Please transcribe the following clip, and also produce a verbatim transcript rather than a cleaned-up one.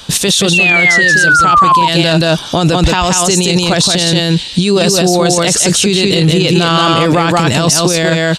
official, official narratives, narratives and propaganda, propaganda on the, on the Palestinian, Palestinian question, U S, U S wars executed in Vietnam, Vietnam Iraq, Iraq, and elsewhere,